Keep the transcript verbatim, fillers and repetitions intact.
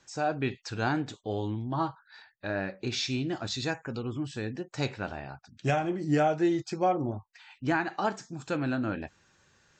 bir trend olma e, eşiğini aşacak kadar uzun süredir tekrar hayatım. Yani bir iade itibar mı? Yani artık muhtemelen öyle.